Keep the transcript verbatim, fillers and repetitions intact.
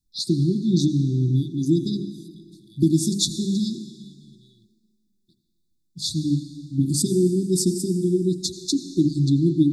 İşte bunu diyeceğim yani. Aziye'den birisi çıkınca şimdi bilgisayar oyununda seksen dolara çıkacak da bence ne